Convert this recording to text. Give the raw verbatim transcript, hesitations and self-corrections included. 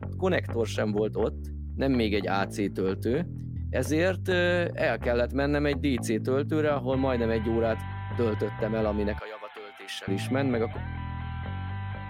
konnektor sem volt ott, nem még egy á cé töltő, ezért el kellett mennem egy dé cé töltőre, ahol majdnem egy órát töltöttem el, aminek a javatöltéssel is ment, meg a